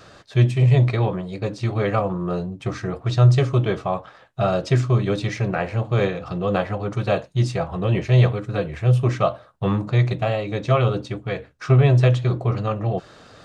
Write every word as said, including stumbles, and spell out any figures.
所以军训给我们一个机会，让我们就是互相接触对方，呃，接触，尤其是男生会，很多男生会住在一起啊，很多女生也会住在女生宿舍，我们可以给大家一个交流的机会，说不定在这个过程当中。